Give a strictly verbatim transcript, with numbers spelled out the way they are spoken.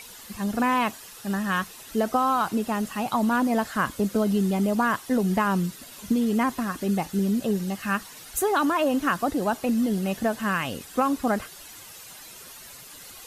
ครั้งแรกนะคะแล้วก็มีการใช้อัลมาเนี่ยแหละค่ะเป็นตัวยืนยันได้ว่าหลุมดำนี่หน้าตาเป็นแบบนี้เองนะคะซึ่งอัลมาเองค่ะก็ถือว่าเป็นหนึ่งในเครือข่ายกล้องโทรทัศน์